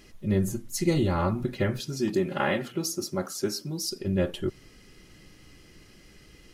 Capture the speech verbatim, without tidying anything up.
In den siebziger Jahren bekämpfte sie den Einfluss des Marxismus in der Türkei.